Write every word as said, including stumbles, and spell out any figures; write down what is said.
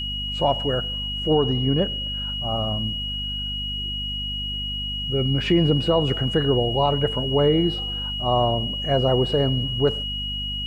software for the unit. Um, the machines themselves are configurable a lot of different ways. Um, as I was saying, with